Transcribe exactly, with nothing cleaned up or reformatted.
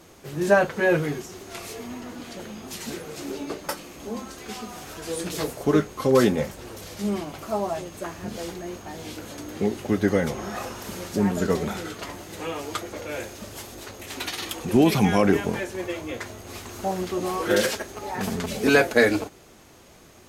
These are prayer wheels. これかわいいね。うん、かわいい。お、これでかいの。温度でかくない。ゾウさんもあるよこれ。本当だ。eleven